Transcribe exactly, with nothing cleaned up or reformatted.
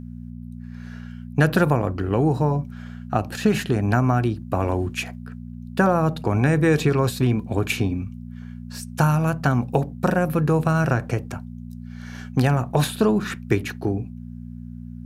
Netrvalo dlouho a přišli na malý palouček. Telátko nevěřilo svým očím. Stála tam opravdová raketa. Měla ostrou špičku